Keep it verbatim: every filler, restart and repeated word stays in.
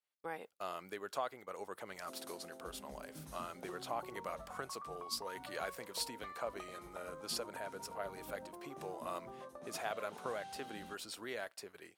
Right. Um, they were talking about overcoming obstacles in your personal life. Um, they were talking about principles. Like, I think of Stephen Covey and the, the Seven Habits of Highly Effective People, um, his habit on proactivity versus reactivity.